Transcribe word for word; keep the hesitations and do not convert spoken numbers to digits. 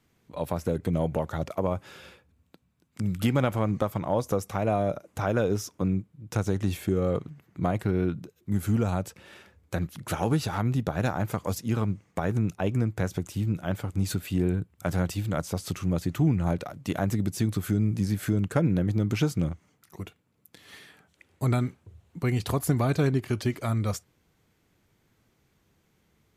auf was der genau Bock hat. Aber gehen wir davon, davon aus, dass Tyler Tyler ist und tatsächlich für Michael Gefühle hat, dann glaube ich, haben die beide einfach aus ihren beiden eigenen Perspektiven einfach nicht so viel Alternativen, als das zu tun, was sie tun. Halt die einzige Beziehung zu führen, die sie führen können, nämlich eine beschissene. Gut. Und dann bringe ich trotzdem weiterhin die Kritik an, dass